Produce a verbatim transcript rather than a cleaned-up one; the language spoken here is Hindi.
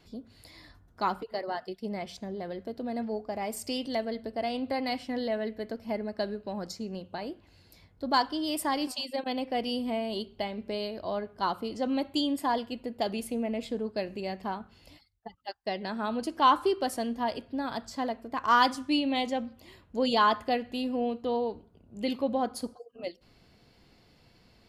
थी, काफ़ी करवाती थी नेशनल लेवल पे, तो मैंने वो कराए, स्टेट लेवल पे कराए, इंटरनेशनल लेवल पे तो खैर मैं कभी पहुंच ही नहीं पाई। तो बाकी ये सारी चीज़ें मैंने करी हैं एक टाइम पे, और काफ़ी, जब मैं तीन साल की थी तभी से मैंने शुरू कर दिया था कथक करना। हाँ, मुझे काफ़ी पसंद था, इतना अच्छा लगता था। आज भी मैं जब वो याद करती हूँ तो दिल को बहुत सुकून मिलता